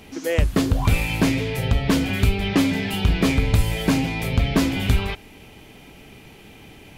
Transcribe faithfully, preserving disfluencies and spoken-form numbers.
Man.